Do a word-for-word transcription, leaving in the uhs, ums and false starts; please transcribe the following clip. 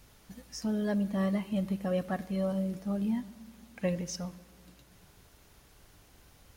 Sólo la mitad de la gente que había partido de Vitoria regresó.